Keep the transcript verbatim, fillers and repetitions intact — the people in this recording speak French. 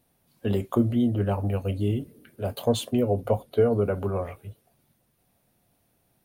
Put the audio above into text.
Les commis de l'armurier la transmirent au porteur de la boulangerie.